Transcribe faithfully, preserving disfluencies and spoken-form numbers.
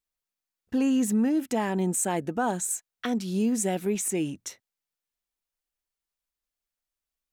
Please move down inside the bus and use every seat.